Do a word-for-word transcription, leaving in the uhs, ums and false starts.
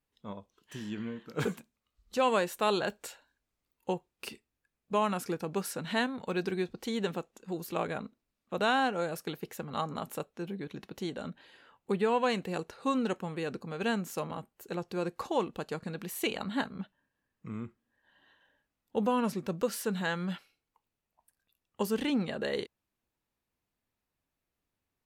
Ja, tio minuter. Jag var i stallet och barnen skulle ta bussen hem och det drog ut på tiden för att hovslagaren var där och jag skulle fixa med något annat så att det drog ut lite på tiden. Och jag var inte helt hundra på om vi hade kommit överens om att, eller att du hade koll på att jag kunde bli sen hem. Mm. Och barnen skulle ta bussen hem och så ringer jag dig.